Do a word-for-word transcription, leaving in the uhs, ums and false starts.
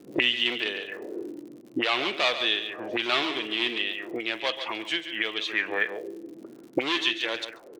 이임배 양다대 리랑의 니니 우리가 창주 여버시래 우리지 자자